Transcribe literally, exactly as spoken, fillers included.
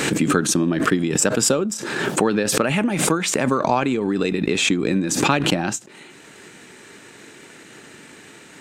if you've heard some of my previous episodes for this, but I had my first ever audio-related issue in this podcast.